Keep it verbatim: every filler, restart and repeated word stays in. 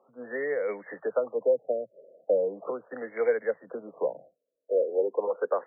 tu disais, euh, ou c'est Stéphane peut-être, hein, euh, il faut aussi mesurer l'adversité du soir. Ouais, on allait commencer par